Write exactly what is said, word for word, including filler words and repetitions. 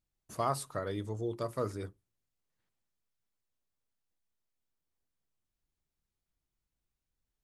Faço, cara, e vou voltar a fazer.